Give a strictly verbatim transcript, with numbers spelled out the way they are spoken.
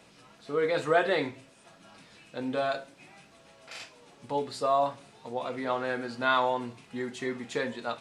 So we're against Reading, and uh, Bulbasaur, or whatever your name is now on YouTube, you changed it that